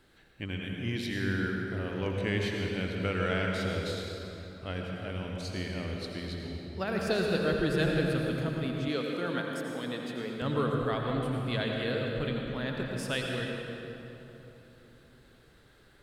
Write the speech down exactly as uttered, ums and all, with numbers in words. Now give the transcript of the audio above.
in an easier uh, location that has better access, I, I don't see how it's feasible. Laddick says that representatives of the company Geothermex pointed to a number of problems with the idea of putting a plant at the site where